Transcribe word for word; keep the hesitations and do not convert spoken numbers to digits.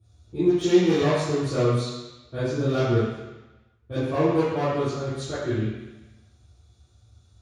In the chain, they lost themselves as in a labyrinth and found their partners unexpectedly.